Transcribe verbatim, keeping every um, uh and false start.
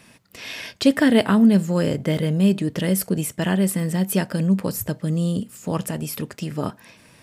Cei care au nevoie de remediu trăiesc cu disperare senzația că nu pot stăpâni forța distructivă.